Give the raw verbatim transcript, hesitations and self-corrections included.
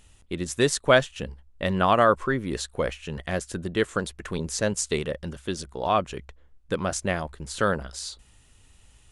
It is this question, and not our previous question as to the difference between sense data and the physical object, that must now concern us.